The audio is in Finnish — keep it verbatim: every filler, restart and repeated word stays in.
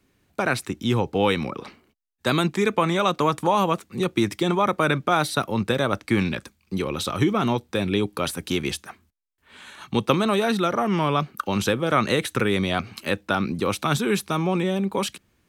pärästi ihopoimuilla. Tämän tirpan jalat ovat vahvat ja pitkien varpaiden päässä on terävät kynnet, joilla saa hyvän otteen liukkaista kivistä. Mutta meno jäisillä rannoilla on sen verran ekstriimiä, että jostain syystä monien koski